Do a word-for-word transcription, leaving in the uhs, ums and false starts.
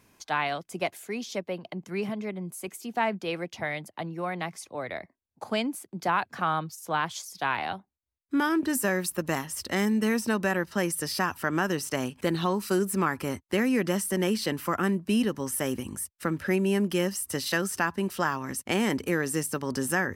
style to get free shipping and three sixty-five day returns on your next order. Quince.com slash style. Mom deserves the best, and there's no better place to shop for Mother's Day than Whole Foods Market. They're your destination for unbeatable savings, from premium gifts to show-stopping flowers and irresistible desserts.